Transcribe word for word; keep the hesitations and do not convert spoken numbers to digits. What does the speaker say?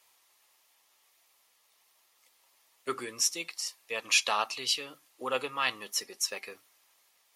Begünstigt werden staatliche oder gemeinnützige Zwecke.